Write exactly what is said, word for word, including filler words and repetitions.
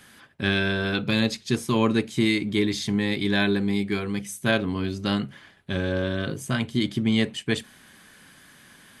Ee, ben açıkçası oradaki gelişimi, ilerlemeyi görmek isterdim. O yüzden e, sanki iki bin yetmiş beş